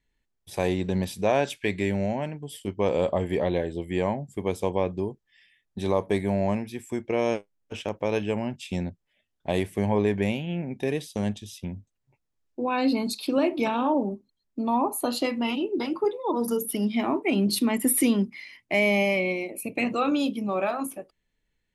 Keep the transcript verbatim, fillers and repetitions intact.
Saí da minha cidade, peguei um ônibus, fui para, aliás, avião, fui para Salvador. De lá eu peguei um ônibus e fui para Chapada Diamantina. Aí foi um rolê bem interessante, assim. Uai, gente, que legal! Nossa, achei bem, bem curioso, assim, realmente. Mas, assim, é, você perdoa a minha ignorância,